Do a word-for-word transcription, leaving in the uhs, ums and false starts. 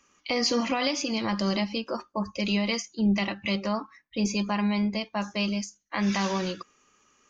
En sus roles cinematográficos posteriores interpretó principalmente papeles antagónicos.